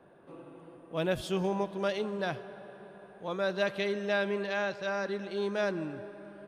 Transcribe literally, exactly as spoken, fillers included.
ونفسه مطمئنة، وما ذاك إلا من آثار الإيمان.